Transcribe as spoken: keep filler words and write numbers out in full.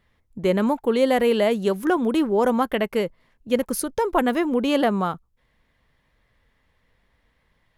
தினமும் குளியலறைல எவ்ளோ முடி ஓரமா கிடக்கு, எனக்கு சுத்தம் பண்ணவே முடியலம்மா.